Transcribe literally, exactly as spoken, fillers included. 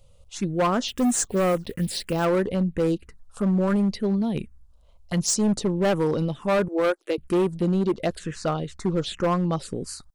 She washed and scrubbed and scoured and baked from morning till night, and seemed to revel in the hard work that gave the needed exercise to her strong muscles.